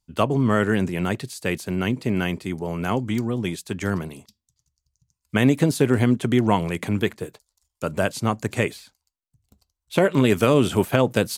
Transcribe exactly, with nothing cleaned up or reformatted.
Double Murder in the United States in nineteen ninety will now be released to Germany. Many consider him to be wrongly convicted, but that's not the case. Certainly those who felt that